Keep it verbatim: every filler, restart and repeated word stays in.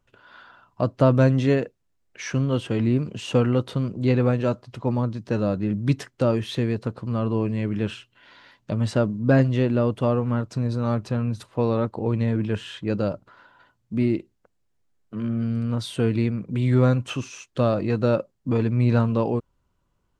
Hatta bence şunu da söyleyeyim. Sörlot'un yeri bence Atletico Madrid'de daha değil. Bir tık daha üst seviye takımlarda oynayabilir. Ya mesela bence Lautaro Martinez'in alternatif olarak oynayabilir. Ya da bir hmm, nasıl söyleyeyim, bir Juventus'ta ya da böyle Milan'da